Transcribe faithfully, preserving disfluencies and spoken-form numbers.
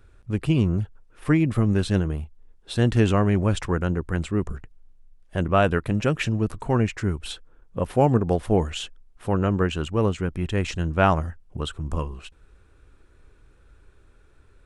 The king, freed from this enemy, sent his army westward under Prince Rupert, and by their conjunction with the Cornish troops, a formidable force, for numbers as well as reputation and valor, was composed.